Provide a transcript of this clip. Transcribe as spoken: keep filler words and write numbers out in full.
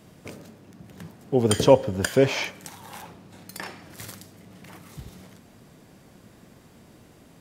over the top of the fish.